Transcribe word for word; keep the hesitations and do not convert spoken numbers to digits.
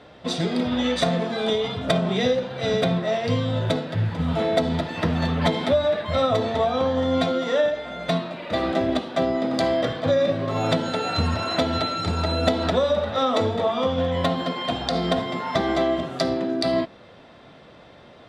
Truly, truly, oh yeah, oh, oh, oh yeah, oh, oh, oh.